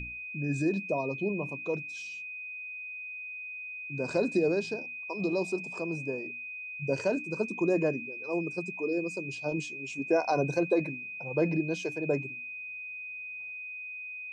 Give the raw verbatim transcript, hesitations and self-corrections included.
نزلت على طول ما فكرتش، دخلت يا باشا الحمد لله وصلت في خمس دقايق. دخلت دخلت الكليه جري، يعني اول ما دخلت الكليه مثلا مش همشي مش بتاع، انا دخلت اجري، انا بجري الناس شايفاني بجري.